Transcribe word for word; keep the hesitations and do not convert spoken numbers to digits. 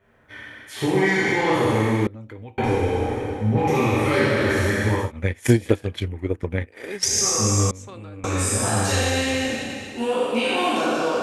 そういう怖さという、なんかもっと、もっと深いですね、怖さがね、羊たちの沈黙だとね。うそう、そうなんですよ。あちらに、もう日本だと